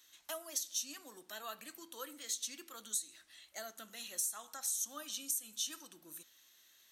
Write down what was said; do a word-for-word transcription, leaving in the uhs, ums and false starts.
É um estímulo para o agricultor investir e produzir. Ela também ressalta ações de incentivo do governo.